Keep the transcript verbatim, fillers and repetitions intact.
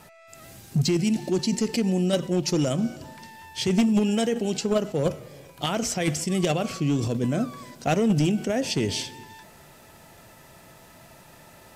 যেদিন কোচি থেকে মুন্নার পৌঁছলাম সেদিন মুন্নারে পৌঁছবার পর আর সাইট সিনে যাবার সুযোগ হবে না, কারণ দিন প্রায় শেষ।